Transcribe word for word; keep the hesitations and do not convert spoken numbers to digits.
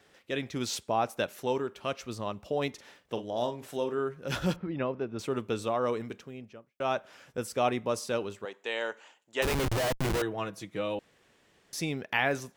getting to his spots. That floater touch was on point. The long floater, you know, the, the sort of bizarro in-between jump shot that Scottie busts out was right there, getting exactly where he wanted to go. Seem as